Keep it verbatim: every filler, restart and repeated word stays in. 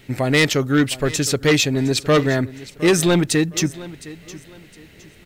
Financial Group's participation in this program is limited to